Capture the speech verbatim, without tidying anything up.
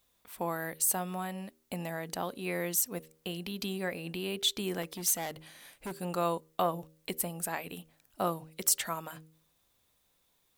for someone in their adult years with A D D or A D H D, like you said, who can go, oh, it's anxiety. Oh, it's trauma.